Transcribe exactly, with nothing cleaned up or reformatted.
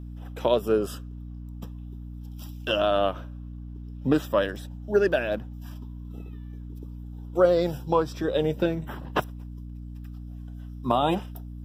causes uh, misfires really bad. Rain, moisture, anything. Mine